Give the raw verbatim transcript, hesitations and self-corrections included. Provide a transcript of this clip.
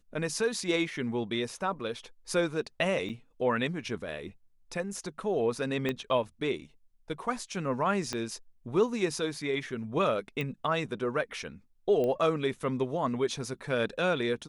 An association will be established so that A, or an image of A, tends to cause an image of B. The question arises, will the association work in either direction, or only from the one which has occurred earlier to